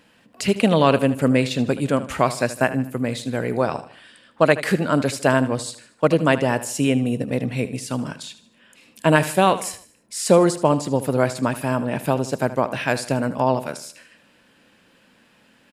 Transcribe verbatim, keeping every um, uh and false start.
take in a lot of information, but you don't process that information very well. What I couldn't understand was, what did my dad see in me that made him hate me so much? And I felt so responsible for the rest of my family. I felt as if I'd brought the house down on all of us.